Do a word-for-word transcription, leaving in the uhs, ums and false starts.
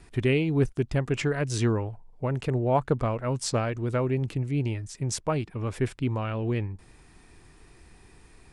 Today, with the temperature at zero, one can walk about outside without inconvenience in spite of a fifty mile wind.